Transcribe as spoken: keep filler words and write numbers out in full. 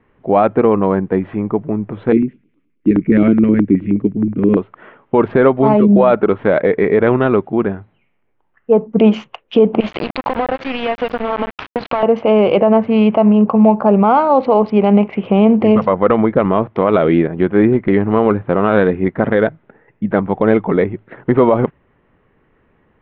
cuatro noventa y cinco punto seis y él quedaba en noventa y cinco punto dos por cero punto cuatro, o sea, e- e- era una locura. Qué triste, qué triste. ¿Y tú cómo recibías eso? Normalmente tus padres eh, eran así también como calmados o si eran Mis exigentes. papás fueron muy calmados toda la vida. Yo te dije que ellos no me molestaron al elegir carrera y tampoco en el colegio. Mis papás